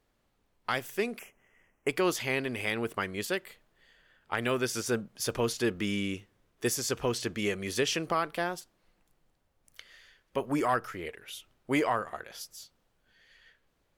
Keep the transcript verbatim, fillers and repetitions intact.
I think it goes hand in hand with my music. I know this is a, supposed to be this is supposed to be a musician podcast, but we are creators. We are artists.